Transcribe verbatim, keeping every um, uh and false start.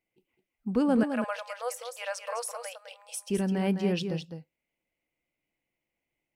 Было нагромождено среди разбросанной и нестиранной одежды.